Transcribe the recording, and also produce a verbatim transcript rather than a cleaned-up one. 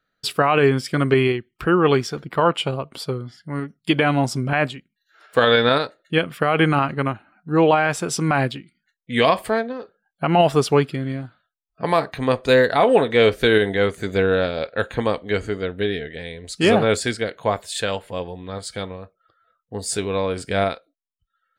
This Friday is going to be a pre-release at the card shop, so we'll get down on some Magic. Friday night? Yep, Friday night. Going to real ass at some Magic. You off Friday night? I'm off this weekend, yeah. I might come up there. I want to go through and go through their, uh, or come up and go through their video games. Because yeah. I noticed he's got quite the shelf of them. And I just kind of want to see what all he's got.